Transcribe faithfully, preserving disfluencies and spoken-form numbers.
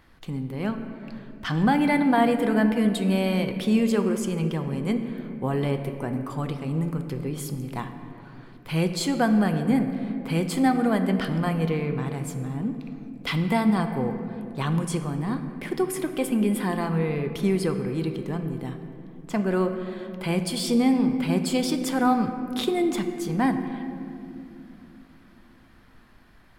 기는데요. 방망이라는 말이 들어간 표현 중에 비유적으로 쓰이는 경우에는 원래의 뜻과는 거리가 있는 것들도 있습니다. 대추방망이는 대추나무로 만든 방망이를 말하지만 단단하고 야무지거나 표독스럽게 생긴 사람을 비유적으로 이르기도 합니다. 참고로 대추씨는 대추의 씨처럼 키는 작지만